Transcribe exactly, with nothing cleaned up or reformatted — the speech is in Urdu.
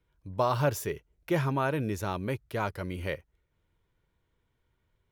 باہر سے کہ ہمارے نظام میں کیا کمی ہے۔